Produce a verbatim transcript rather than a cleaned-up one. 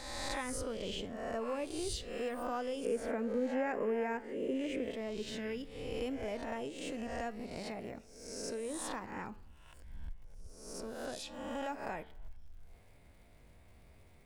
Transportation. The word list we are following is from Guja Oya English Literary Dictionary, template by Sudipta Bhattacharya. So we'll start now. So first, block cart.